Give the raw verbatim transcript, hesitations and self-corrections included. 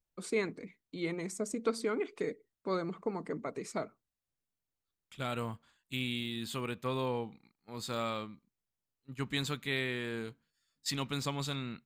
lo sientes. Y en esa situación es que podemos como que empatizar. Claro, y sobre todo, o sea, yo pienso que si no pensamos en,